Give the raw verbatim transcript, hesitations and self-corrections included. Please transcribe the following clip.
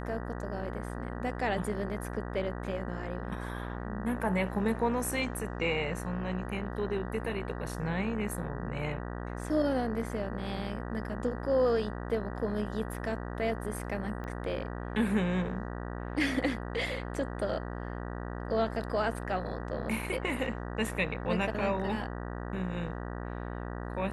使うことが多いですね。だから自分で作ってるっていうのはあります。なんかね、米粉のスイーツってそんなに店頭で売ってたりとかしないですもんね。そうなんですよね。なんかどこ行っても小麦使ったやつしかなくてちょっとお腹壊すかもと思って確かにお腹をなかなか、うんうん